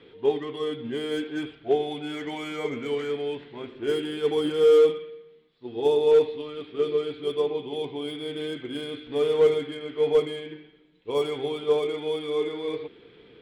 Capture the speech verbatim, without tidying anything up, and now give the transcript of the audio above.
долготой дней исполни его и явлю ему спасение мое. Слава Отцу и Сыну и Святому Духу, и ныне и присно, и во веки веков. Аминь. Аллилуйя, аллилуйя, аллилуйя.